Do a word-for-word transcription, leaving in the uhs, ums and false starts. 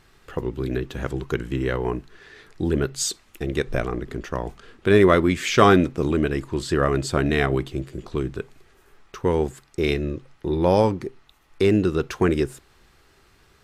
probably need to have a look at a video on limits and get that under control. But anyway, we've shown that the limit equals zero, and so now we can conclude that twelve n log n to the twentieth